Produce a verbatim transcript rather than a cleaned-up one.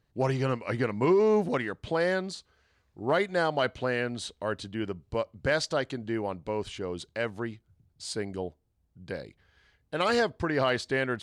What are you gonna? Are you gonna move? What are your plans? Right now, my plans are to do the b- best I can do on both shows every single day. And I have pretty high standards